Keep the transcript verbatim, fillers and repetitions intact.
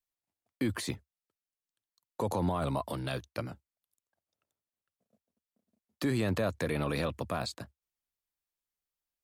Yksi. Koko maailma on näyttämö. Tyhjään teatteriin oli helppo päästä.